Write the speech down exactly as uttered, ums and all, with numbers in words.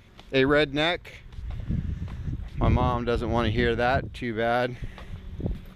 a redneck. My mom doesn't want to hear that, too bad.